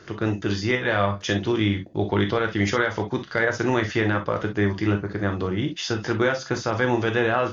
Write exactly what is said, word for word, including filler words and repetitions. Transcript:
pentru că întârzierea centurii ocolitoare a Timișoarei a făcut ca ea să nu mai fie neapărat atât de utilă pe cât ne-am dorit și să trebuiască să avem în vedere alt